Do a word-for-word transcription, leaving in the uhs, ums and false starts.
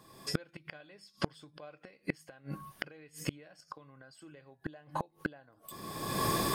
Las verticales, por su parte, están revestidas con un azulejo blanco plano.